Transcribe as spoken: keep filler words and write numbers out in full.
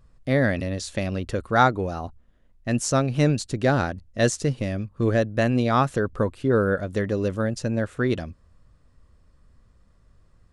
Aaron and his family took Raguel, and sung hymns to God, as to him who had been the author-procurer of their deliverance and their freedom.